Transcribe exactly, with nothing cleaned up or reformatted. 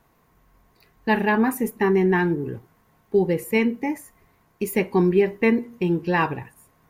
Las ramas están en ángulo, pubescentes y se convierten en glabras.